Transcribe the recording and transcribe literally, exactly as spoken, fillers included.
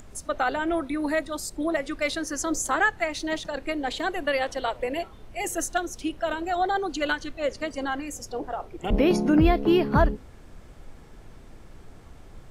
ਹਸਪਤਾਲਾਂ ਨੂੰ ਡਿਊ ਹੈ, ਜੋ ਸਕੂਲ ਐਜੂਕੇਸ਼ਨ ਸਿਸਟਮ ਸਾਰਾ ਤੈਸ਼-ਨੈਸ਼ ਕਰਕੇ ਨਸ਼ਿਆਂ ਦੇ ਦਰਿਆ ਚਲਾਤੇ ਨੇ, ਇਹ ਸਿਸਟਮਸ ਠੀਕ ਕਰਾਂਗੇ, ਉਹਨਾਂ ਨੂੰ ਜੇਲਾਂ 'ਚ ਭੇਜ ਕੇ ਜਿਨ੍ਹਾਂ ਨੇ ਇਹ ਸਿਸਟਮ ਖਰਾਬ ਕੀਤਾ। ਦੇਸ਼ ਦੁਨੀਆ की हर